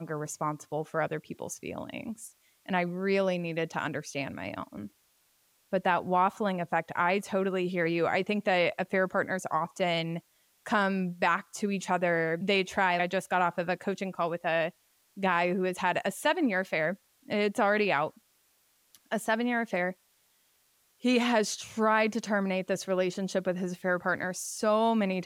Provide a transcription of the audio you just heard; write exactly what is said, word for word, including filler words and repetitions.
longer responsible for other people's feelings. And I really needed to understand my own. But that waffling effect, I totally hear you. I think that affair partners often come back to each other. They try. I just got off of a coaching call with a guy who has had a seven-year affair. It's already out. A seven-year affair. He has tried to terminate this relationship with his affair partner so many